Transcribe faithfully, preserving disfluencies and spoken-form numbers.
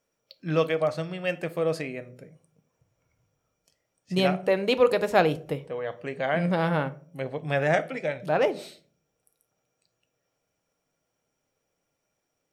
Lo que pasó en mi mente fue lo siguiente. Si Ni la... entendí por qué te saliste. Te voy a explicar. Ajá. ¿Me, me dejas explicar? Dale.